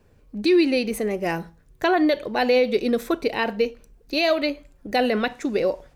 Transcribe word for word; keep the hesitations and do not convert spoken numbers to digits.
diwi leydi Sénégal kala neɗɗo ɓaleejo ina foti arde ƴeewde galle maccuɓe o